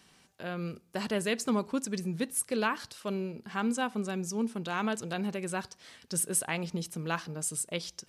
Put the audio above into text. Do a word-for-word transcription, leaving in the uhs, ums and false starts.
ähm, da hat er selbst noch mal kurz über diesen Witz gelacht von Hamza, von seinem Sohn von damals. Und dann hat er gesagt, das ist eigentlich nicht zum Lachen, das ist echt